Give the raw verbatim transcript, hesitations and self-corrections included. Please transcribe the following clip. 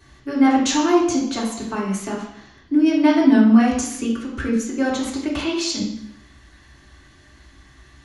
You have never tried to justify yourself, and we have never known where to seek for proofs of your justification.